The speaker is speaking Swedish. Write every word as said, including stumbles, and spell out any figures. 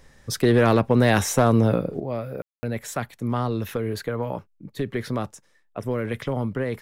Och skriver alla på näsan och en exakt mall för hur det ska vara. Typ liksom att, att våra reklambreak